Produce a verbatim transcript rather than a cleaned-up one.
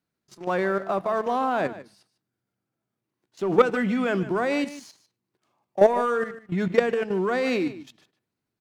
Slayer of our lives. So whether you embrace or you get enraged,